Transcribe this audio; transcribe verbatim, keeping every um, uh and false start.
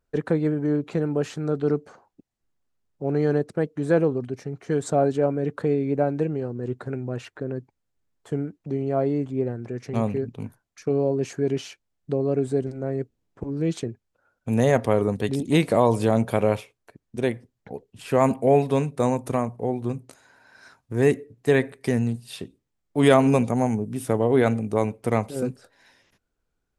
Amerika gibi bir ülkenin başında durup onu yönetmek güzel olurdu. Çünkü sadece Amerika'yı ilgilendirmiyor. Amerika'nın başkanı tüm dünyayı ilgilendiriyor. Çünkü Anladım. çoğu alışveriş dolar üzerinden yapıldığı için. Ne yapardın peki? Bir, İlk alacağın karar. Direkt o- şu an oldun, Donald Trump oldun ve direkt kendi şey, uyandın, tamam mı? Bir sabah uyandın, Donald Trump'sın. evet.